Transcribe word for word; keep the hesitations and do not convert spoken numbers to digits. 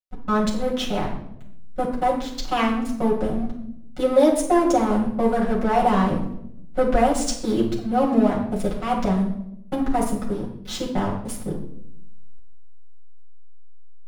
onto her chair, her clenched hands opened, the lids fell down over her bright eyes, her breast heaved no more as it had done, and presently she fell asleep.